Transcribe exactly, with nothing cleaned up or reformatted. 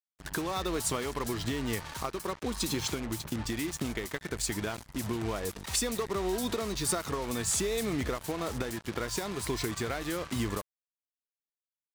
откладывать свое пробуждение, а то пропустите что-нибудь интересненькое, как это всегда и бывает. Всем доброго утра, на часах ровно семь, у микрофона Давид Петросян, вы слушаете радио Европа.